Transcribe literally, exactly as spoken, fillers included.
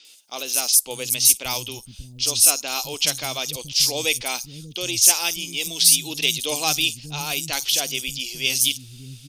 Ale zas povedzme si pravdu, čo sa dá očakávať od človeka, ktorý sa ani nemusí udrieť do hlavy a aj tak všade vidí hviezdičky.